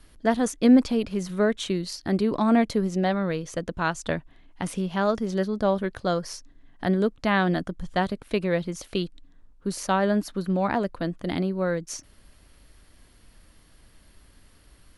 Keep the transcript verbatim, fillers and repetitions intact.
"Let us imitate his virtues and do honour to his memory," said the pastor, as he held his little daughter close and looked down at the pathetic figure at his feet, whose silence was more eloquent than any words.